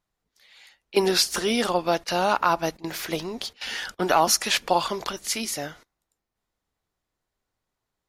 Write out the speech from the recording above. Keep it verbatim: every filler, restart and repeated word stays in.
Industrieroboter arbeiten flink und ausgesprochen präzise.